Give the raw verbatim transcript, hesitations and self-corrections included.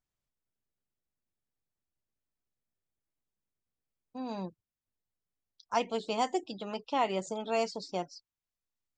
Mm. Ay, pues fíjate que yo me quedaría sin redes sociales.